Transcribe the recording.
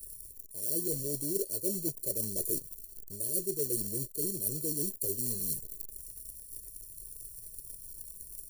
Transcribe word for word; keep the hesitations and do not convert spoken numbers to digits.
ஆயமோதூர் அகம்புக்கவன் மகள் நாகுவளை முன்கை நங்கையை தழீ